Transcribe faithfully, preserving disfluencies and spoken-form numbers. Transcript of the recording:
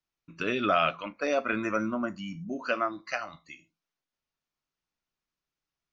La contea prendeva il nome di Buchanan County.